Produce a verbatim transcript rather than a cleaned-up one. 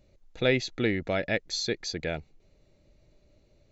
Place Blue by X six again.